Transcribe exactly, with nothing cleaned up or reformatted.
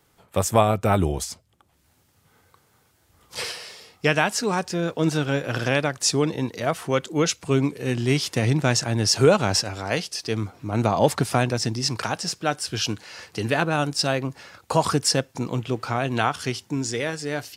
Was war da los? Ja, dazu hatte unsere Redaktion in Erfurt ursprünglich der Hinweis eines Hörers erreicht. Dem Mann war aufgefallen, dass in diesem Gratisblatt zwischen den Werbeanzeigen, Kochrezepten und lokalen Nachrichten sehr, sehr